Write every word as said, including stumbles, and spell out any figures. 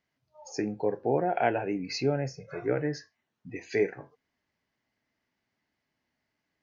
Se incorpora a las divisiones inferiores de Ferro.